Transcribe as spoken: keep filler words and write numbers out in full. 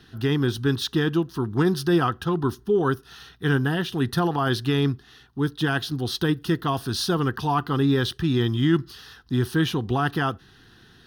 Game has been scheduled for Wednesday, October fourth, in a nationally televised game with Jacksonville State. Kickoff is seven o'clock on E S P N U. The official blackout